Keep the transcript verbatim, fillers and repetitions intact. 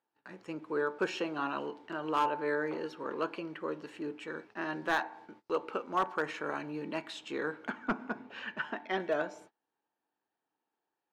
I think we're pushing on a, in a lot of areas. We're looking toward the future, and that will put more pressure on you next year and us.